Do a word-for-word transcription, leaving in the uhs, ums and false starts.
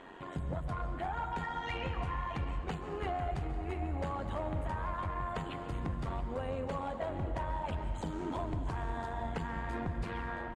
我放个万里外，明月与我同在，远方为我等待，心澎湃。